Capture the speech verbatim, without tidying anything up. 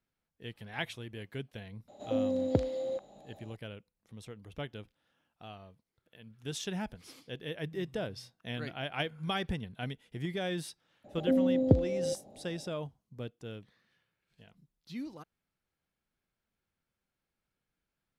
it can actually be a good thing um, if you look at it from a certain perspective. Uh, and this shit happens. It it, it does. And right. I, I, my opinion. I mean, if you guys feel differently, please say so. But uh, yeah. Do you like?